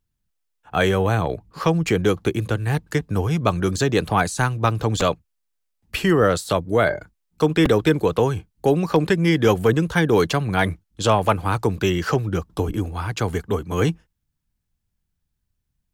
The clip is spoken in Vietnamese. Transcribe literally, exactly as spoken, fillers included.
A O L không chuyển được từ Internet kết nối bằng đường dây điện thoại sang băng thông rộng. Pure Software, công ty đầu tiên của tôi, cũng không thích nghi được với những thay đổi trong ngành do văn hóa công ty không được tối ưu hóa cho việc đổi mới.